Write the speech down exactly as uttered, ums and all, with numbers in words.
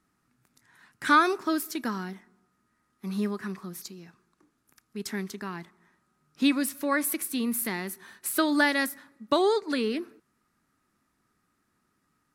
Come close to God, and he will come close to you. We turn to God. Hebrews four sixteen says, so let us boldly